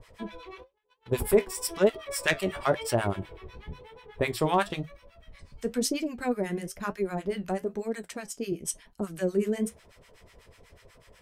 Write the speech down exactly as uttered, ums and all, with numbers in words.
The fixed split second heart sound. Thanks for watching. The preceding program is copyrighted by the Board of Trustees of the Leland